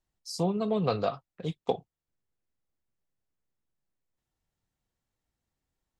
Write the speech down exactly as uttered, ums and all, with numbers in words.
そんなもんなんだ。いっぽん。